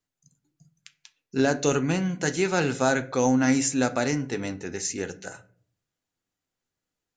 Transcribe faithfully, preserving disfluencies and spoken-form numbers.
La tormenta lleva el barco a una isla aparentemente desierta.